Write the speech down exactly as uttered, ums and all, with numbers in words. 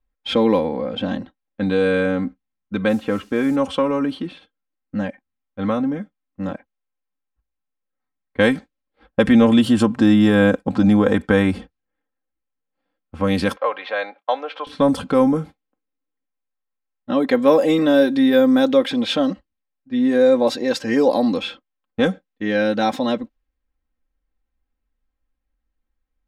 solo uh, zijn. En de, de bandshow, speel je nog solo liedjes? Nee. Helemaal niet meer? Nee. Oké. Okay. Heb je nog liedjes op, die, uh, op de nieuwe E P waarvan je zegt, oh, die zijn anders tot stand gekomen? Nou, ik heb wel één, uh, die uh, Mad Dogs in the Sun. Die uh, was eerst heel anders. Ja? Die, uh, daarvan heb ik